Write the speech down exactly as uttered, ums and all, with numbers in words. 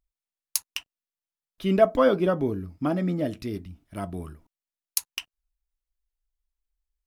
Kind apoyo gi rabolo, mane minyal tedi rabolo?